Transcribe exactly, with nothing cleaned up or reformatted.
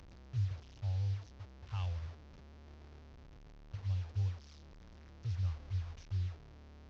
is the false power of my voice does not ring true.